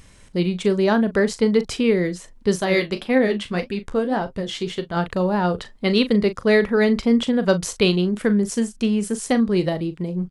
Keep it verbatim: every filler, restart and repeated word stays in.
Lady Juliana burst into tears, desired the carriage might be put up as she should not go out, and even declared her intention of abstaining from Missus D's assembly that evening.